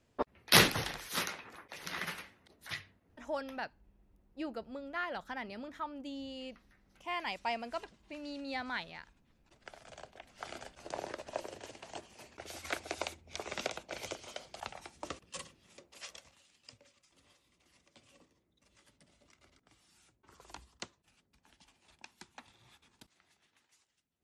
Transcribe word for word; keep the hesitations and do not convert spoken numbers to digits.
ทนแบบอยู่กับมึงได้เหรอขนาดนี้มึงทำดีแค่ไหนไปมันก็ไปมีเมียใหม่อ่ะ